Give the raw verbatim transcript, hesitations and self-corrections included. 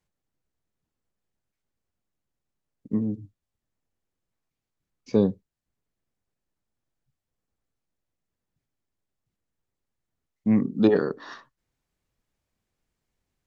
Mm, sí, mm, digo,